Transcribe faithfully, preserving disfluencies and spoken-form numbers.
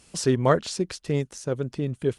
See, March sixteenth, seventeen fifty.